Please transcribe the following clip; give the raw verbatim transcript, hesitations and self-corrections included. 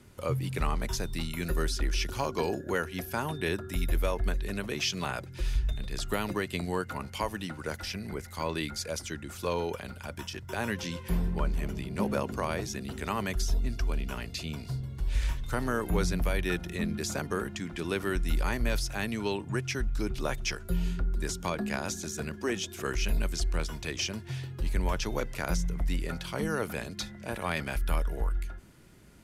of Economics at the University of Chicago, where he founded the Development Innovation Lab. And his groundbreaking work on poverty reduction with colleagues Esther Duflo and Abhijit Banerjee won him the Nobel Prize in Economics in twenty nineteen. Kremer was invited in December to deliver the I M F's annual Richard Good Lecture. This podcast is an abridged version of his presentation. You can watch a webcast of the entire event at I M F dot org.